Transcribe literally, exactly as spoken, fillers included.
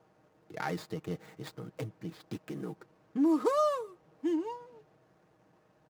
Die Eisdecke ist nun endlich dick genug. Muhu!